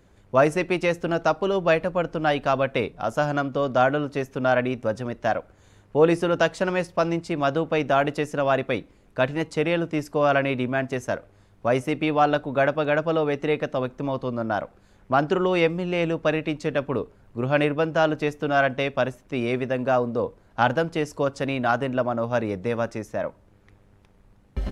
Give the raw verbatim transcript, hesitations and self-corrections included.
YCP చేస్తున్న తప్పులు బయటపడుతున్నాయి కాబట్టి అసహనంతో దాడులు చేస్తున్నారని ధ్వజమెత్తారు. పోలీసులు తక్షణమే స్పందించి మధుపై దాడి చేసిన వారిపై కఠిన చర్యలు తీసుకోవాలని డిమాండ్ చేశారు. వైసీపీ వాళ్లకు గడప గడపలో వ్యతిరేకత వ్యక్తమవుతోందన్నారు. మంత్రులు ఎమ్మెల్యేలు పర్యటించేటప్పుడు గృహ నిర్బంధాలు చేస్తున్నారంటే పరిస్థితి ఏ విధంగా ఉందో అర్థం చేసుకోవచ్చని నాదెండ్ల మనోహర్ ఎద్దేవా చేశారు.